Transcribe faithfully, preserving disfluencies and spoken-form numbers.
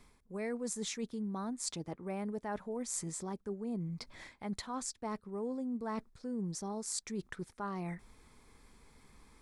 Where was the shrieking monster that ran without horses like the wind, and tossed back rolling black plumes all streaked with fire?